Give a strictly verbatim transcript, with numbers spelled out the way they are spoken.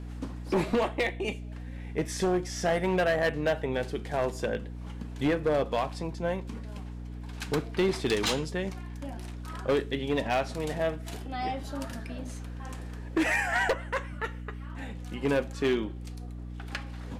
Why are you? It's so exciting that I had nothing. That's what Cal said. Do you have uh, boxing tonight? No. What day is today? Wednesday? Yeah. Oh, are you gonna ask me to have? Can I have some cookies? You can have two.